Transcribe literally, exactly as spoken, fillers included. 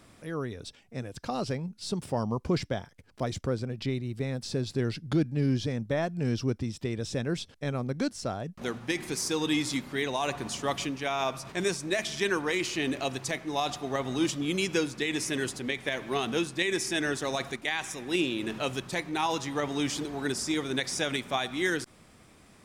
areas, and it's causing some farmer pushback. Vice President J D Vance says there's good news and bad news with these data centers, and on the good side, they're big facilities, you create a lot of construction jobs, and this next generation of the technological revolution, you need those data centers to make that run. Those data centers are like the gasoline of the technology revolution that we're going to see over the next seventy-five years.